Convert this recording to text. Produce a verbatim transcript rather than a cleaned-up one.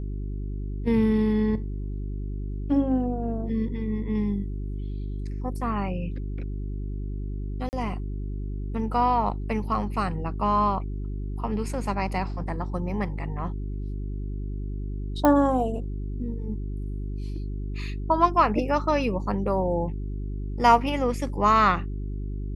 อืมอือืมมอืมอืมเข้าใจนั่นแหละมันก็เป็นความฝันแล้วก็ความรู้สึกสบายใจของแต่ละคนไม่เหมือนกันเนาะใช่อืมเพราะเมื่อก่อนพี่ก็เคยอยู่คอนโดแล้วพี่รู้สึกว่า